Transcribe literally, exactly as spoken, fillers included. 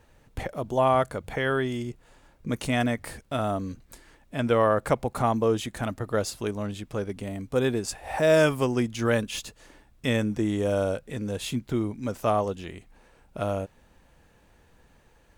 a block, a parry mechanic, um, and there are a couple combos you kind of progressively learn as you play the game. But it is heavily drenched in the uh, in the Shinto mythology. Uh,